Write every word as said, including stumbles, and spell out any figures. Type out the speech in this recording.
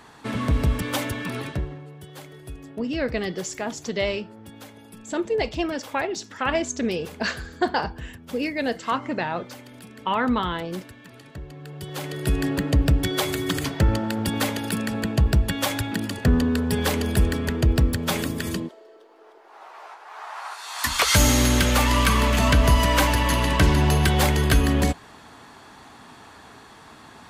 We are going to discuss today something that came as quite a surprise to me. We are going to talk about our mind.